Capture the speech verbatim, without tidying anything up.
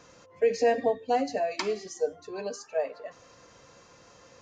For example, Plato uses them to illustrate and